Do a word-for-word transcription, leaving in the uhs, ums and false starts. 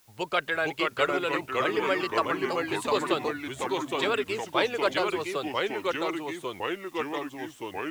ఉప్పు కట్టడానికి గడువులను మళ్ళీ మళ్ళీ తప్పడం విసుగొస్తోంది. చివరికి ఫైన్లు కట్టాల్సి వస్తుంది.